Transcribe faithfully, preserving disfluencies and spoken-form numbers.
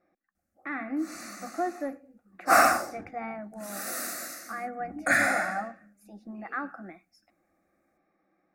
And because the tried to declare war, I went to the well seeking the alchemist.